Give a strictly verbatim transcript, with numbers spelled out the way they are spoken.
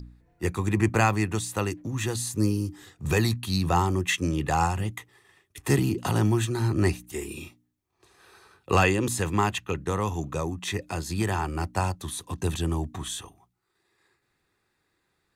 jako kdyby právě dostali úžasný, veliký vánoční dárek, který ale možná nechtějí. Liam se vmáčkl do rohu gauče a zírá na tátu s otevřenou pusou.